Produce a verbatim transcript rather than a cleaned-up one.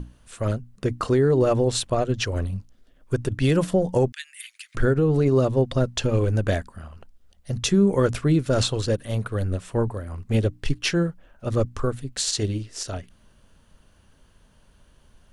front the clear level spot adjoining, with the beautiful open and comparatively level plateau in the background, and two or three vessels at anchor in the foreground made a picture of a perfect city site.